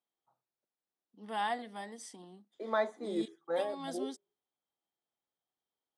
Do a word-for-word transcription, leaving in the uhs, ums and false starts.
Vale, vale sim. E mais que E isso, tem né? umas músicas.